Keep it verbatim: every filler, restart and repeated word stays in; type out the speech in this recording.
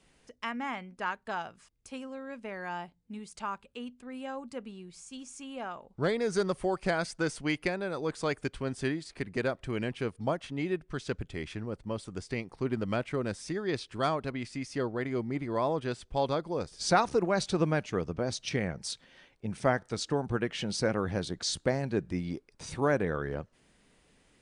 m n dot gov. Taylor Rivera, News Talk eight thirty W C C O. Rain is in the forecast this weekend, and it looks like the Twin Cities could get up to an inch of much-needed precipitation, with most of the state, including the metro, in a serious drought. W C C O radio meteorologist Paul Douglas. South and west of the metro, the best chance. In fact, the Storm Prediction Center has expanded the threat area